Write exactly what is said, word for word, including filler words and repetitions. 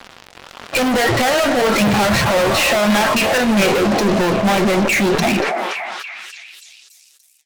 In the televoting household shall not be permitted to vote more than three times.